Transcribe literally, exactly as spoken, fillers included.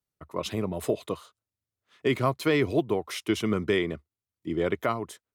Ik was helemaal vochtig. Ik had twee hotdogs tussen mijn benen. Die werden koud.